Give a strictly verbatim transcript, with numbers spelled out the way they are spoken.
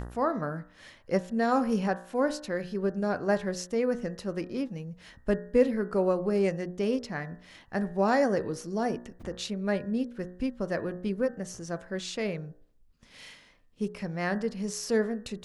former. If now he had forced her, he would not let her stay with him till the evening, but bid her go away in the daytime, and while it was light, that she might meet with people that would be witnesses of her shame. He commanded his servant to